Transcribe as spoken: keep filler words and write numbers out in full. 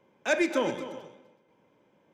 Habitants,